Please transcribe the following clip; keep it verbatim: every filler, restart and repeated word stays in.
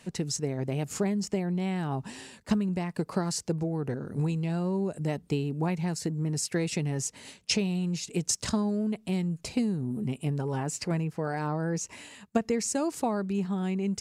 relatives there. They have friends there now coming back across the border. We know that the White House administration has changed its tone and tune in the last twenty-four hours, but they're so far behind in